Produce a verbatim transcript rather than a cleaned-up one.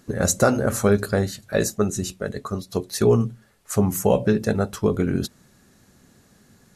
Er ist dann erfolgreich, als man sich bei der Konstruktion vom Vorbild der Natur gelöst hat.